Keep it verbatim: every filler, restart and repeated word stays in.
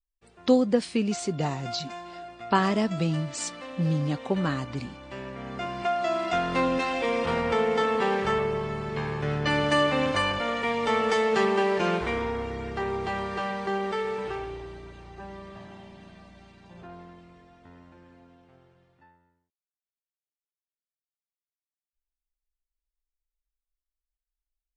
toda felicidade. Parabéns, minha comadre.